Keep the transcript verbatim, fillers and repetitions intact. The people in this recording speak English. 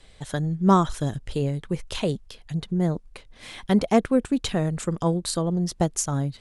And Martha appeared with cake and milk, and Edward returned from old Solomon's bedside